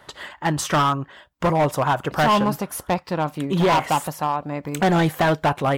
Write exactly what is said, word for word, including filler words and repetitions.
and strong, but also have depression. It's almost expected of you to yes. have that facade, maybe. And I felt that, like,